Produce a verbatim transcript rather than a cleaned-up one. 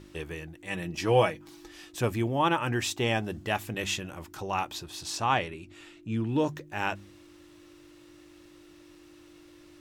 live in and enjoy. So if you want to understand the definition of collapse of society, you look at